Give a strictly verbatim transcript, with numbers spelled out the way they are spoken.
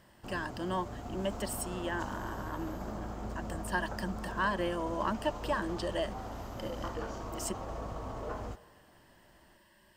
No? Il mettersi a, a danzare, a cantare o anche a piangere. Eh, se